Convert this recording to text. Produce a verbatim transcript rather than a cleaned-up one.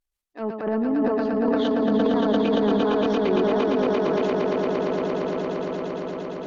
El parament dels murs combina la pedra amb la pedra.